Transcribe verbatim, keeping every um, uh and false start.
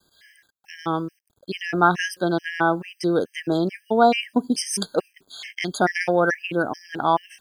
Um, you know, my husband and I, we do it the manual way. We just go and turn the water heater on and off.